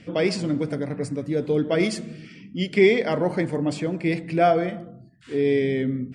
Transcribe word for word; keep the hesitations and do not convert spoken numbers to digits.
El país es una encuesta que es representativa de todo el país y que arroja información que es clave eh,